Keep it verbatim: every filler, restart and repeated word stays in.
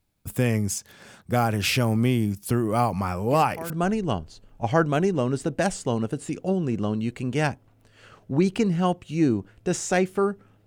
things God has shown me throughout my life. Hard money loans. A hard money loan is the best loan if it's the only loan you can get. We can help you decipher